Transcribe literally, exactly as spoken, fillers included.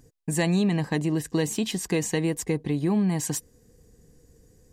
За ними находилась классическая советская приёмная со